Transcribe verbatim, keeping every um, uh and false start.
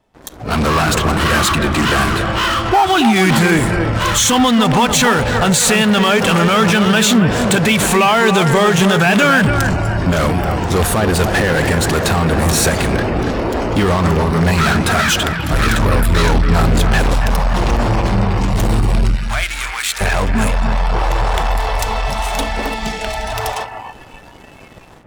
I'm the last one who'd ask you to do that. What will you do? Summon the Butcher and send them out on an urgent mission to deflower the Virgin of Edirn? No, they'll fight as a pair against Latondon in second. Your honor will remain untouched, like a twelve-year-old nun's pedal. Why do you wish to help me?